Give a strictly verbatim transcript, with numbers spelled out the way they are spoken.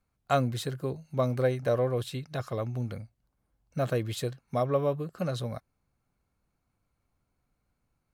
आं बिसोरखौ बांद्राय दावराव-दावसि दाखालाम बुंदों, नाथाय बिसोर माब्लाबाबो खोनासङा।